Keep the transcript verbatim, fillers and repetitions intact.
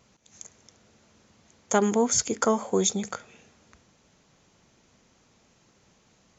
тамбовский колхозник